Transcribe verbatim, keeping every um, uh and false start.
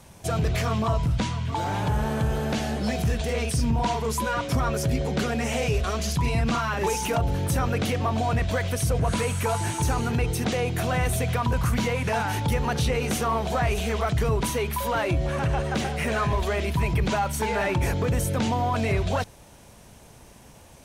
Time to come up, live the day, tomorrow's not promised. People gonna hate, I'm just being modest. Wake up, time to get my morning breakfast, so I bake up. Time to make today classic, I'm the creator. Get my J's on right, here I go, take flight. And I'm already thinking about tonight, but it's the morning, what?